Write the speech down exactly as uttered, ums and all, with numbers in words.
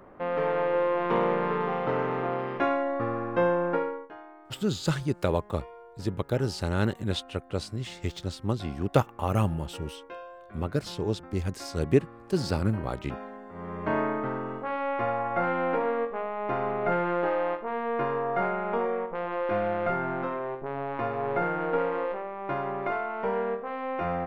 مےٚ اوس نہٕ زانٛہہ یہ توقع ز بہٕ کرٕ زنانہٕ انسٹرکٹرس نش ہیٚچھنس منٛز یوتاہ آرام محسوس، مگر سۄ ٲس بے حد صٲبر تہٕ زانن واجِنۍ۔